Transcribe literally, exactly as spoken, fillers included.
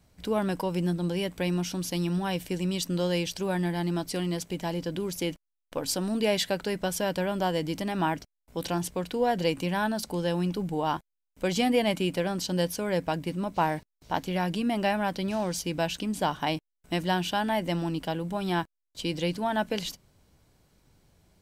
Infektuar me Covid nëntëmbëdhjetë prej më shumë se një muaji fillimisht ndodhej i shtruar në reanimacionin e spitalit të Durrësit, por sëmundja i shkaktoi pasoja të rënda dhe ditën e martë u transportua drejt Tiranës ku dhe u intubua. Për gjendjen e tij të rëndë shëndetësore pak ditë më parë, pati reagime nga emra të njohur si Bashkim Zahaj, Mevlan Shanaj dhe Monika Lubonja, që i drejtuan apel